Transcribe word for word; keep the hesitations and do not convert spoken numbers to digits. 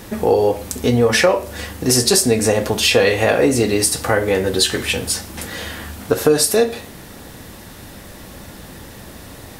or in your shop. This is just an example to show you how easy it is to program the descriptions. The first step